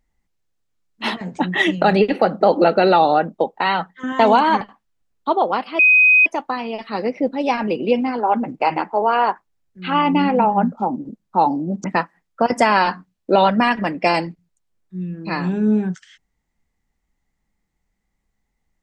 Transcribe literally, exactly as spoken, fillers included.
ไม่ไหวจริงตอนนี้ฝนตกแล้วก็ร้อนอบอ้าวๆใช่แต่ว่าค่ะเขาบอกว่าถ้าจะไปอะค่ะก็คือพยายามหลีกเลี่ยงหน้าร้อนเหมือนกันนะเพราะว่าอืถ้าหน้าร้อนขมองของนะคะก็จะร้อนมากเหมือนกันอืค่ะม